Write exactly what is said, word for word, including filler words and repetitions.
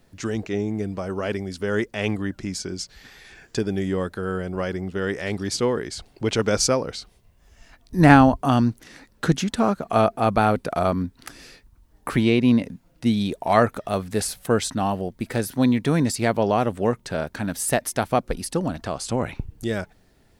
drinking and by writing these very angry pieces to the New Yorker and writing very angry stories, which are bestsellers. Now, um, could you talk uh, about um, creating the arc of this first novel? Because when you're doing this, you have a lot of work to kind of set stuff up, but you still want to tell a story. Yeah.